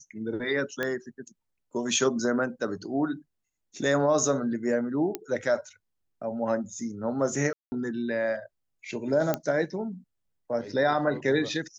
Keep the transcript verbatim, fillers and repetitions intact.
اسكندريه تلاقي فكره الكوفي شوب زي ما انت بتقول، تلاقي معظم اللي بيعملوه دكاتره او مهندسين، هم زهقوا من الشغلانه بتاعتهم، فهتلاقيه ايوه عمل كارير بالظبط. شيفت